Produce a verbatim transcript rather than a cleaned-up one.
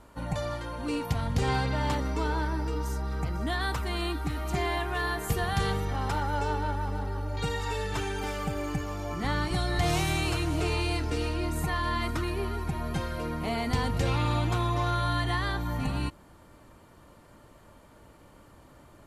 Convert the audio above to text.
We found love at once, and nothing could tear us apart. Now you're laying here beside me, and I don't know what I feel.